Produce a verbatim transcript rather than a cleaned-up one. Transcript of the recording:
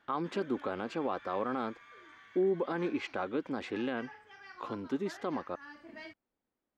आमच्या दुकानाच्या वातावरणांत ऊब आनी इश्टागत नाशिल्ल्यान खंत दिसता म्हाका.